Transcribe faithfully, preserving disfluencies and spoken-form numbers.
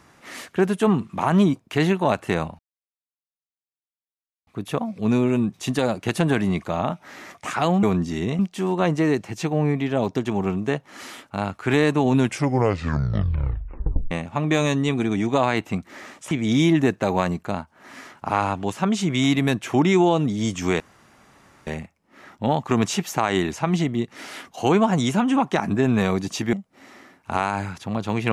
그래도 좀 많이 계실 것 같아요. 그렇죠? 오늘은 진짜 개천절이니까 다음 온지 주가 이제 대체 공휴일이라 어떨지 모르는데 아 그래도 오늘 출근하시는 분. 네, 황병현님 그리고 육아 화이팅. 십이 일 됐다고 하니까 아 뭐 삼십이 일이면 조리원 이 주에 네. 어 그러면 십사 일, 삼십이 거의 뭐 한 이, 삼 주밖에 안 됐네요. 그죠? 집에 아 정말 정신